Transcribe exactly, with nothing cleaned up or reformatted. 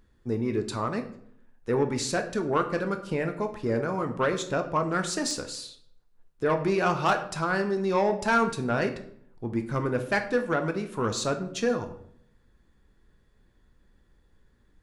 they need a tonic, they will be set to work at a mechanical piano and braced up on Narcissus. There'll be a hot time in the old town tonight will become an effective remedy for a sudden chill.